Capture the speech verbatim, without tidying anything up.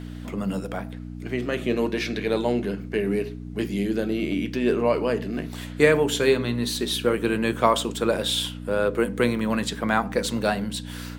Plummet at the back. If he's making an audition to get a longer period with you, then he, he did it the right way, didn't he? Yeah, we'll see. I mean, it's, it's very good of Newcastle to let us uh, bring, bring him. He wanted to come out and get some games.